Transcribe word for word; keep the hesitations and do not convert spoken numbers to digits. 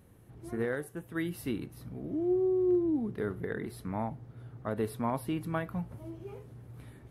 So there's the three seeds. Ooh, they're very small. Are they small seeds, Michael? Mm-hmm.